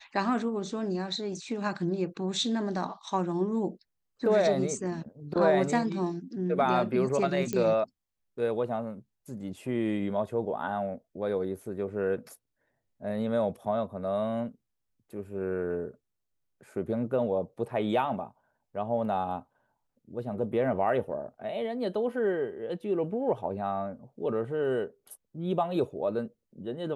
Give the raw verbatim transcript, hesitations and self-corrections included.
然后如果说你要是一去的话，可能也不是那么的好融入，是不是这对你，个意思？啊，我对你你赞同，嗯，对吧？了理比如说解理解，那个，对，我想自己去羽毛球馆，我我有一次就是，嗯，因为我朋友可能就是水平跟我不太一样吧，然后呢，我想跟别人玩一会儿，哎，人家都是呃俱乐部，好像或者是一帮一伙的，人家的